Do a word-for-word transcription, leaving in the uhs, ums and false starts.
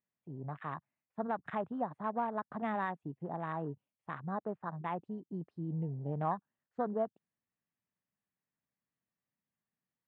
สีนะคะสำหรับใครที่อยากทราบว่าลัคนาราศีคืออะไรสามารถไปฟังได้ที่ อี พี หนึ่งเลยเนาะส่วนเว็บ